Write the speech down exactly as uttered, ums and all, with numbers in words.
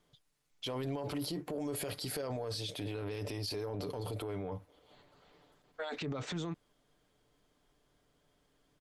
J'ai envie de m'impliquer pour me faire kiffer à moi, si je te dis la vérité. C'est entre entre toi et moi. Ok, bah faisons